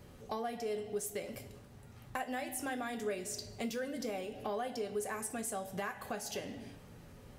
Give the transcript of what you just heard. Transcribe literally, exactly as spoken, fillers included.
All I did was think. At nights, my mind raced, and during the day, all I did was ask myself that question.